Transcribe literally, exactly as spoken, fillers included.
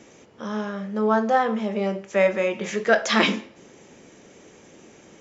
ah no wonder I'm having a very very difficult time